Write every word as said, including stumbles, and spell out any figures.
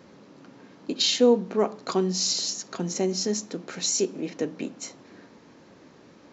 it showed broad cons consensus to proceed with the bid